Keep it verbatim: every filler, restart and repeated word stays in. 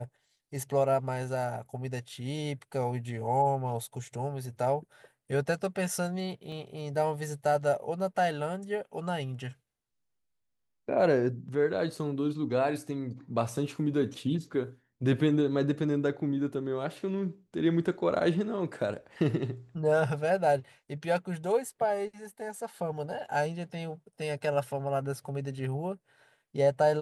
explorar mais a comida típica, o idioma, os costumes e tal. Eu até tô pensando em, em, em dar uma visitada ou na Tailândia ou na Índia. Cara, é verdade, são dois lugares, tem bastante comida típica, depende, mas dependendo da comida também, eu acho que eu não teria muita coragem, não, cara. Não, é verdade. E pior que os dois países têm essa fama, né? A Índia tem, o- tem aquela fama lá das comidas de rua, e a